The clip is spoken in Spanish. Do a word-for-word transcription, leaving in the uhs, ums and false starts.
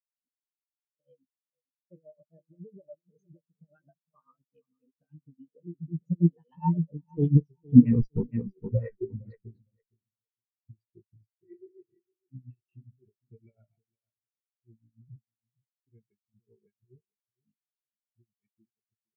Pero, o sea, yo desde los meses yo escuchaba las cosas que me estaban subiendo, y yo en la live, en la live,